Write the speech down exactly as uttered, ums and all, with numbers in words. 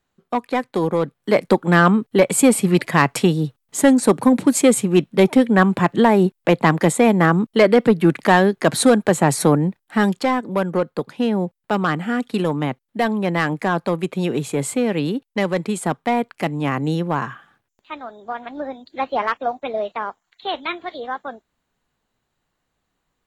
ออกจากตัวรถและตกน้ำและเสียชีวิตขาดที่ซึ่งศพของผู้เสียชีวิตได้ถูกน้ำพัดไล่ไปตามกระแสน้ำและได้ไปหยุดเกอกับส่วนประชาชนห่างจากบนรถตกเหวประมาณห้ากิโลเมตรดังยะนางกล่าวต่อวิทยุเอเชียเสรีในวันที่ยี่สิบแปดกันยายนนี้ว่าถนนบนมันมืนและเสียหลักลงไปเลยต่อเขตนั่นพอดีว่าฝน